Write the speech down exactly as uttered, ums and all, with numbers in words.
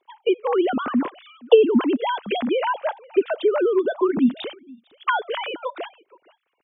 e poi la mano, e l'umanità sgangherata si faceva loro da cornice. Altra epoca!